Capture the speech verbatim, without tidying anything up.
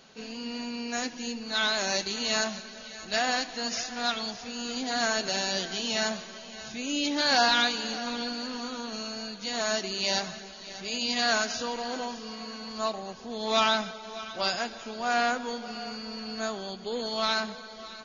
جَنَّةٍ عَالِيَةٍ لَا تَسْمَعُ فِيهَا لَاغِيَةً فِيهَا عَيْنٌ جَارِيَةٌ فِيهَا سُرُرٌ مَّرْفُوعَةٌ وَأَكْوَابٌ مَّوْضُوعَةٌ